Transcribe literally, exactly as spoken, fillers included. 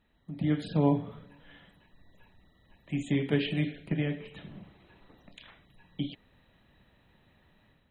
Und ich habe so diese Überschrift gekriegt: